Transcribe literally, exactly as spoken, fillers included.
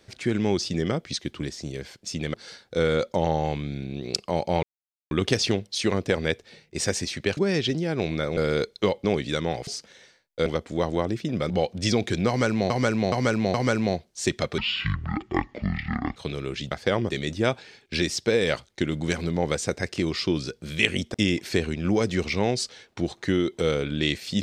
actuellement au cinéma, puisque tous les ciné- cinémas euh, en, en, en location sur Internet. Et ça, c'est super. Ouais, génial. On a, on, euh, oh, non, évidemment, en France, euh, on va pouvoir voir les films. Bon, disons que normalement, normalement, normalement, normalement, c'est pas possible à cause de la chronologie de la ferme des médias. J'espère que le gouvernement va s'attaquer aux choses véritables et faire une loi d'urgence pour que euh, les films